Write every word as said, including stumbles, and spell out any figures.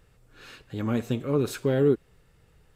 Now you might think, oh, the square root.